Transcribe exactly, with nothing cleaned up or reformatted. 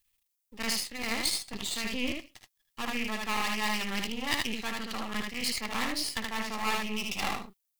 Després, tot seguit, ha arribat la iaia Maria i fa tot el mateix que abans a casa l'avi Miquel.